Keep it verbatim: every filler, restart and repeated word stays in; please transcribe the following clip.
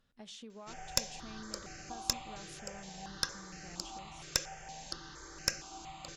As she walked, her train made a pleasant rustle among the pine branches.